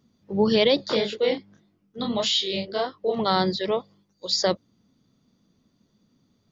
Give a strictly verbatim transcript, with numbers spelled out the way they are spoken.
buherekejwe n umushinga w umwanzuro usaba